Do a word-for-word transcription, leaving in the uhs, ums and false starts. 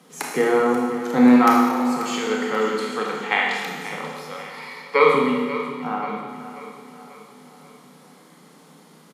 Let's go. And then I'll also show the codes for the packs themselves. So those will be um,